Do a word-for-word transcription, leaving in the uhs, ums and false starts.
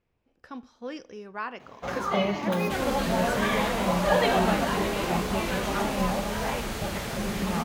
completely radical.